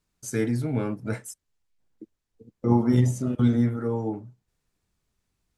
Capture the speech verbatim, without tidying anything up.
seres humanos, né? Eu vi isso no livro